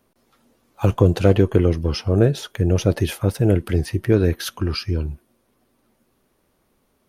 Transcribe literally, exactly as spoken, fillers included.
Al contrario que los bosones que no satisfacen el principio de exclusión.